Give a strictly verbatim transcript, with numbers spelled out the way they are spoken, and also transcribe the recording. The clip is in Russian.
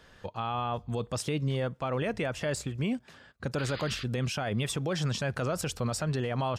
А вот последние пару лет я общаюсь с людьми, которые закончили ди эм эш эй, и мне все больше начинает казаться, что на самом деле я мало